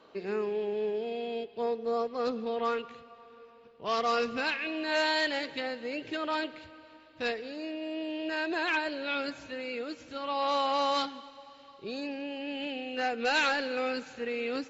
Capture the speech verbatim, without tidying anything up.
أنقض ظهرك ورفعنا لك ذكرك فإن مع العسر يسرا إن مع العسر يسرا